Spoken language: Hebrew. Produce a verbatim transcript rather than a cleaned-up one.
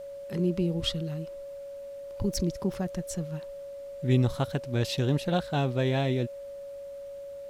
אני בירושלים, חוץ מתקופת הצבא. והיא נוכחת בשירים שלך, ההוויה היא...